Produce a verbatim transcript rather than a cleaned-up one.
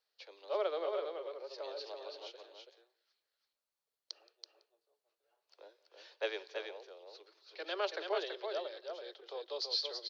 Dobre, dobre, dobre, dobre, dobre, zatiaľ niečo naše. Neviem, neviem. Keď nemáš, tak poď, poď ďalej, ďalej. Je tu toho dosť, čo